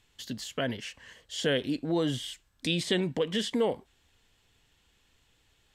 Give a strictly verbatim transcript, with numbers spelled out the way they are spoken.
to Spanish, so it was decent, but just not